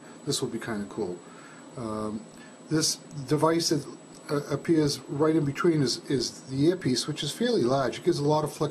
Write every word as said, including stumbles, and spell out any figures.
This will be kind of cool. Um, this device that uh, appears right in between is, is the earpiece, which is fairly large. It gives a lot of flexibility.